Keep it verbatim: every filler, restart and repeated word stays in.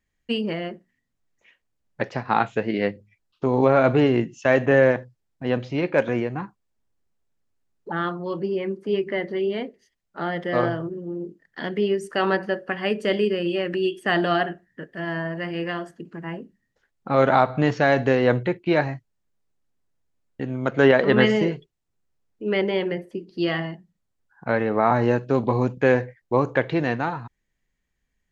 भी है। अच्छा, हाँ सही है। तो वह अभी शायद एमसीए कर रही है ना? हाँ, वो भी एमसीए कर रही है। और और अम, अभी उसका मतलब पढ़ाई चल ही रही है, अभी एक साल और अ, रहेगा उसकी पढ़ाई। और आपने शायद एमटेक किया है, इन- मतलब या तो मैंने एमएससी? मैंने एमएससी किया है। अरे वाह, यह तो बहुत बहुत कठिन है ना।